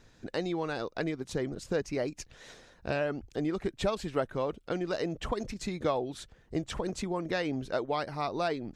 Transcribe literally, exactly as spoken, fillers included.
anyone else, any other team. That's thirty-eight. Um, and you look at Chelsea's record, only letting twenty-two goals in twenty-one games at White Hart Lane.